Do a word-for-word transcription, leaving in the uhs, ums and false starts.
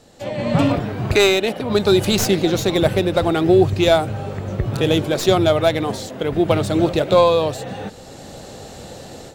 Que en este momento difícil, que yo sé que la gente está con angustia, que la inflación la verdad que nos preocupa, nos angustia a todos.